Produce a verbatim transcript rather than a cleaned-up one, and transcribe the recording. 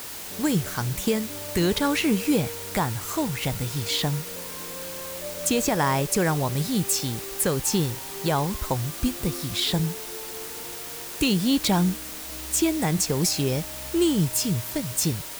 未航天，得朝日月，感后人的一生。接下来就让我们一起走进姚童斌的一生。第一章：艰难求学，逆境奋进。